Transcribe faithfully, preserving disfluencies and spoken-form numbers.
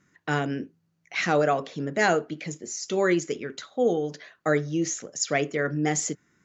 um, how it all came about, because the stories that you're told are useless, right? They're a message